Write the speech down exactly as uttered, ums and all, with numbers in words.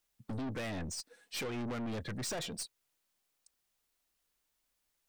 blue bands showing you when we entered recessions.